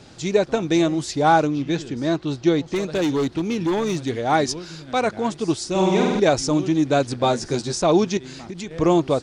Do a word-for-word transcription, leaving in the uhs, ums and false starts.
Díria também anunciaram investimentos de oitenta e oito milhões de reais para a construção e ampliação de unidades básicas de saúde e de pronto atendimento.